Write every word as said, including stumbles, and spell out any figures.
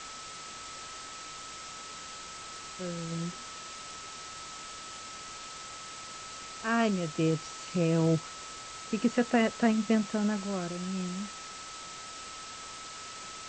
Hã. Ai, meu Deus do céu. Que que você tá tá inventando agora, menina?